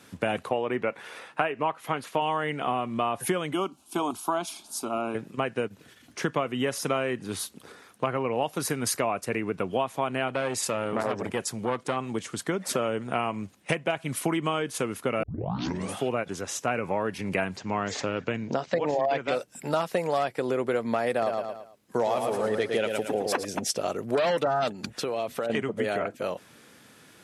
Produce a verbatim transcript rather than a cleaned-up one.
bad quality. But, hey, microphone's firing. I'm uh, feeling good, feeling fresh. So made the trip over yesterday, just like a little office in the sky, Teddy, with the Wi-Fi nowadays. So I was able to get some work done, which was good. So um, head back in footy mode. So we've got a, before that, there's a State of Origin game tomorrow. So I've been nothing like a, nothing like a little bit of made-up rivalry to get a football season started. Well done to our friend from the A F L.